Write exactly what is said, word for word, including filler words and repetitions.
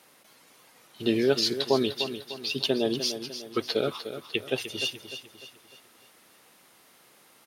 Il exerce trois métiers: psychanalyste, auteur et plasticien.